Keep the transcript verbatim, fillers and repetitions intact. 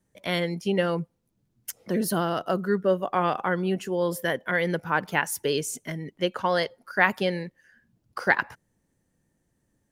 And, you know, there's a, a group of our, our mutuals that are in the podcast space, and they call it Kraken crap.